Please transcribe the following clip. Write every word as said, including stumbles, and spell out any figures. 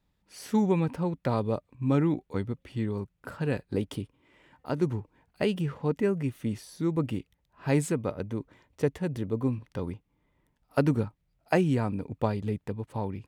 ꯁꯨꯕ ꯃꯊꯧ ꯇꯥꯕ ꯃꯔꯨꯑꯣꯏꯕ ꯐꯤꯔꯣꯜ ꯈꯔ ꯂꯩꯈꯤ, ꯑꯗꯨꯕꯨ ꯑꯩꯒꯤ ꯍꯣꯇꯦꯜꯒꯤ ꯐꯤ ꯁꯨꯕꯒꯤ ꯍꯥꯏꯖꯕ ꯑꯗꯨ ꯆꯠꯊꯗ꯭ꯔꯤꯕꯒꯨꯝ ꯇꯧꯋꯤ, ꯑꯗꯨꯒ ꯑꯩ ꯌꯥꯝꯅ ꯎꯄꯥꯏ ꯂꯩꯇꯕ ꯐꯥꯎꯔꯤ꯫